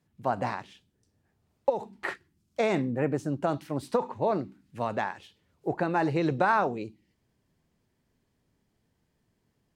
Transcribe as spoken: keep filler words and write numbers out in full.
var där. Och en representant från Stockholm var där. Och Kamal Helbawi